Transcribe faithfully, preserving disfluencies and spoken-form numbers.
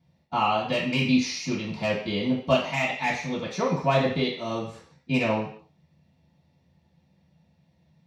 uh, that maybe shouldn't have been, but had actually like shown quite a bit of, you know,